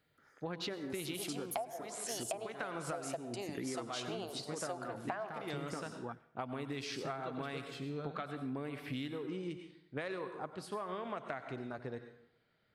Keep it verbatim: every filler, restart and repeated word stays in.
Porra, tinha, tem gente de cinquenta anos ali, cinquenta anos, criança, a mãe deixou, a mãe, por causa de mãe e filho, e, velho, a pessoa ama estar aquele, naquele,